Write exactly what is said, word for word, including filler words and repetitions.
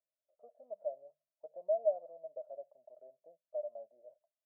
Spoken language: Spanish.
En próximos años, Guatemala abre una embajada concurrente para Maldivas.